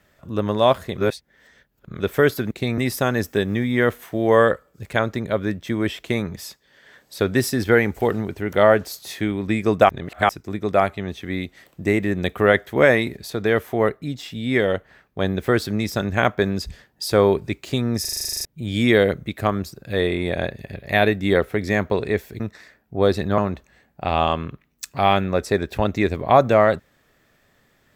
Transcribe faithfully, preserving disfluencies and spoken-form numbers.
L'Malachim. The first of King Nisan is the new year for the counting of the Jewish kings. So this is very important with regards to legal documents. The legal documents should be dated in the correct way. So therefore, each year, when the first of Nisan happens, so the king's year becomes a uh, added year. For example, if it was enthroned um, on, let's say, the twentieth of Adar,